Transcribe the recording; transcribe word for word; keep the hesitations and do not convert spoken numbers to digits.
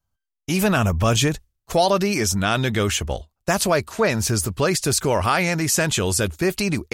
Even on a budget, quality is non-negotiable. That's why Quince is the place to score high-end essentials at fifty to